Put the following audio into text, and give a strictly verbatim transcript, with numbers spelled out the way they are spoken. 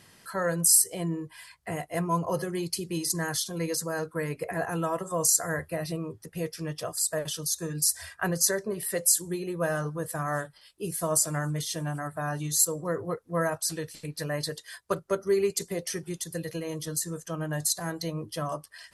currents in uh, among other E T Bs nationally as well, Greg. A, a lot of us are getting the patronage of special schools, and it certainly fits really well with our ethos and our mission and our values. So we're we're, we're absolutely delighted. But but really to pay tribute to the Little Angels, who have done an outstanding job